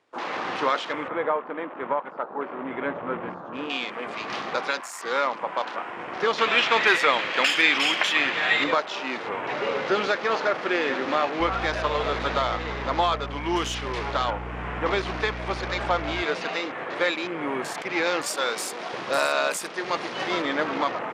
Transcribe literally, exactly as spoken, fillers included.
Que eu acho que é muito legal também, porque evoca essa coisa do imigrante nordestino, enfim, da tradição, papapá. Tem o sanduíche com tesão, que é um Beirute imbatível. Estamos aqui no Oscar Freire, uma rua que tem essa loja da, da moda, do luxo e tal. E ao mesmo tempo você tem família, você tem velhinhos, crianças, uh, você tem uma vitrine, né? Uma